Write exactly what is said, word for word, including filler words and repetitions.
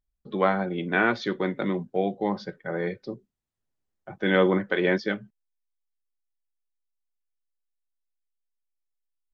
¿Tú vas al gimnasio? Cuéntame un poco acerca de esto. ¿Has tenido alguna experiencia?